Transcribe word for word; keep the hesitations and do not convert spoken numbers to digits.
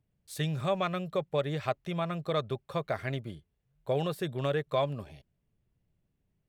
ସିଂହମାନଙ୍କ ପରି ହାତୀମାନଙ୍କର ଦୁଃଖ କାହାଣୀ ବି, କୌଣସି ଗୁଣରେ କମ୍ ନୁହେଁ ।